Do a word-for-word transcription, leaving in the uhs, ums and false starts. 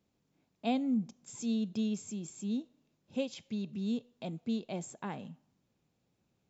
N C D C C H P B and P S I